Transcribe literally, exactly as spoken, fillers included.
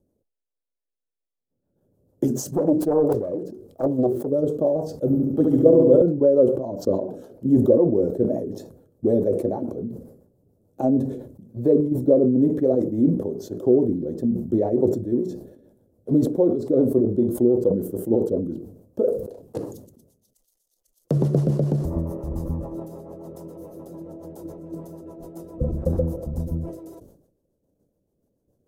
It's when it's all about and look for those parts. And but you've got to learn where those parts are. You've got to work them out where they can happen. And then you've got to manipulate the inputs accordingly to be able to do it. I mean, it's pointless going for a big floor tom if the floor tom goes, but